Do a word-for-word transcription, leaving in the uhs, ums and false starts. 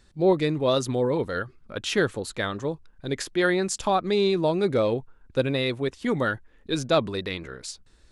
Morgan was, moreover, a cheerful scoundrel, and experience taught me long ago that a knave with humor is doubly dangerous.